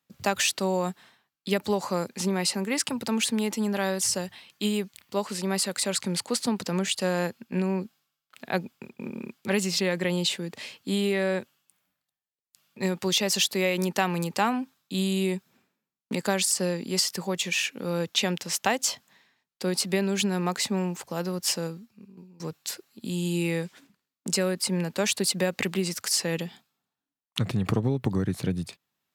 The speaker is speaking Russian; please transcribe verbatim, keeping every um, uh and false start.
так, что я плохо занимаюсь английским, потому что мне это не нравится, и плохо занимаюсь актерским искусством, потому что, ну, родители ограничивают. И получается, что я не там и не там, и мне кажется, если ты хочешь чем-то стать, то тебе нужно максимум вкладываться вот, и делать именно то, что тебя приблизит к цели. А ты не пробовала поговорить с родителями?